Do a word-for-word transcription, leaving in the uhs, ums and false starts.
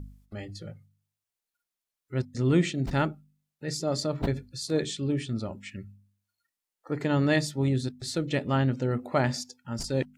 made to it. Resolution tab. This starts off with a search solutions option. Clicking on this will use the subject line of the request and search